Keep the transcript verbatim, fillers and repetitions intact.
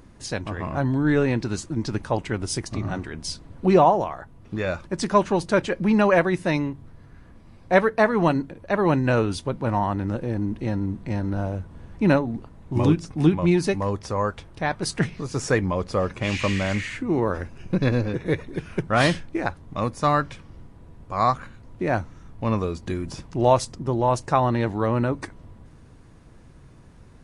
century. Uh-huh. I'm really into this into the culture of the sixteen hundreds. Uh-huh. We all are. Yeah. It's a cultural touch. We know everything. Every everyone everyone knows what went on in the in in in uh, you know lute, lute Mo- music, Mozart, tapestry. Let's just say Mozart came from then. Sure. Right? Yeah. Mozart, Bach. Yeah. One of those dudes. Lost the lost colony of Roanoke.